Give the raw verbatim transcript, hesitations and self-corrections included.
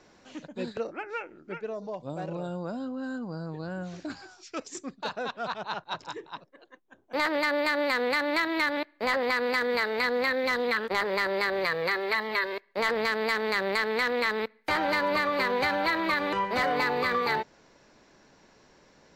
Me, me pierdo en vos, wow, perro. Wow, wow, wow, wow, wow. Sos un tarado.